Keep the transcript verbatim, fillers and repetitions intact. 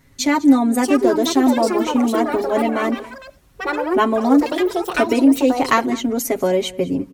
شب نامزد داداشم با ماشین اومد دنبال من و مامان تا بریم کیک عقدشون رو سفارش بدیم.